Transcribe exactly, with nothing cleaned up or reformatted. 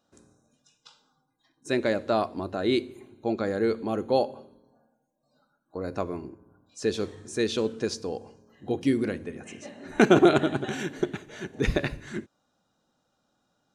前回やったマタイ、今回やるマルコ、これ多分聖書、聖書テストご級ぐらい出るやつです。で